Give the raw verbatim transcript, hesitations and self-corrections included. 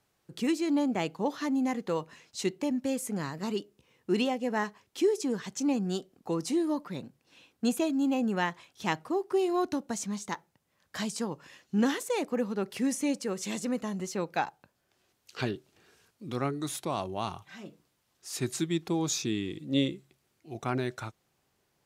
きゅうじゅうねんだいこう半になると出店ペースが上がり、売上はきゅうじゅうはちねんにごじゅうおくえん、にせんにねんにはひゃくおくえんを突破しました。会長、なぜこれほど急成長し始めたんでしょうか。はい、ドラッグストアは設備投資にお金か